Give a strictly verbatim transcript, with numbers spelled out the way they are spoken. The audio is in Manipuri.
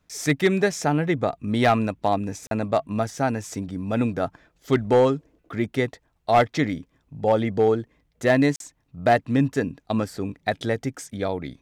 ꯁꯤꯛꯀꯤꯝꯗ ꯁꯥꯟꯅꯔꯤꯕ ꯃꯤꯌꯥꯝꯅ ꯄꯥꯝꯅ ꯁꯥꯟꯅꯕ ꯃꯁꯥꯟꯅꯁꯤꯡꯒꯤ ꯃꯅꯨꯡꯗ football, cricket, archery, volleyball, tennis, badminton, ꯑꯃꯁꯨꯡ ꯑꯦꯊꯂꯦꯇꯤꯛꯁ ꯌꯥꯎꯔꯤ꯫